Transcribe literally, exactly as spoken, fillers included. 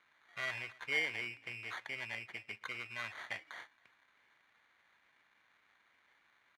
I have clearly been discriminated because of my sex.